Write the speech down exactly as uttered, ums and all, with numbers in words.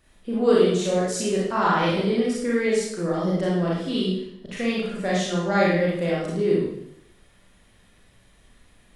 He would, in short, see that I, an inexperienced girl, had done what he, a trained professional writer, had failed to do.